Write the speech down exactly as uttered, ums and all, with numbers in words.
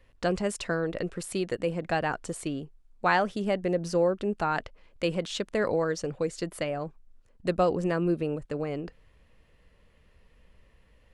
Dantes turned and perceived that they had got out to sea. While he had been absorbed in thought, they had shipped their oars and hoisted sail. The boat was now moving with the wind.